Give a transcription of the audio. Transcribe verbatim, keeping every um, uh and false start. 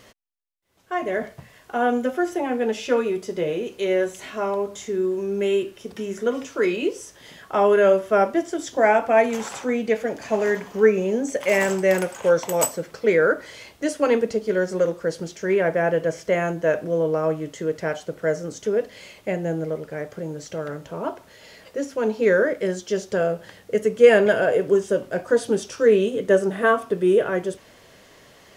Hi there. Um, the first thing I'm going to show you today is how to make these little trees out of uh, bits of scrap. I use three different colored greens and then of course lots of clear. This one in particular is a little Christmas tree. I've added a stand that will allow you to attach the presents to it, and then the little guy putting the star on top. This one here is just a, it's again, uh, it was a, a Christmas tree. It doesn't have to be. I just